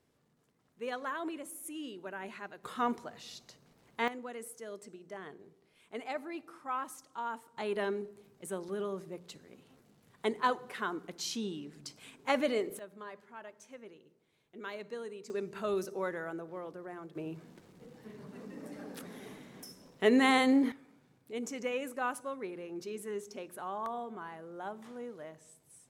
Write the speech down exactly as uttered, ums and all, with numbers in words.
They allow me to see what I have accomplished and what is still to be done. And every crossed off item is a little victory, an outcome achieved, evidence of my productivity and my ability to impose order on the world around me. And then, in today's gospel reading, Jesus takes all my lovely lists